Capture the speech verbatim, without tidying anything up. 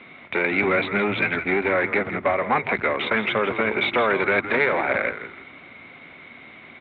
The U S News interview that I had given about a month ago, same sort of thing, the story that Ed Dale had.